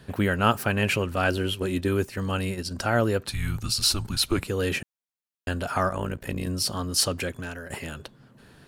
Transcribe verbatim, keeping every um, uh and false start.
We are not financial advisors. What you do with your money is entirely up to you. This is simply speculation and our own opinions on the subject matter at hand.